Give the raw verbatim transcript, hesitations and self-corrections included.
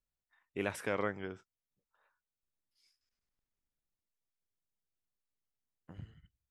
Y las carrangas.